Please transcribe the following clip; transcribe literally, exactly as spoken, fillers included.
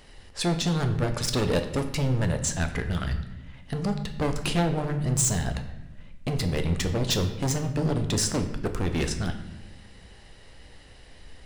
Sir John breakfasted at fifteen minutes after nine, and looked both careworn and sad, intimating to Rachel his inability to sleep the previous night.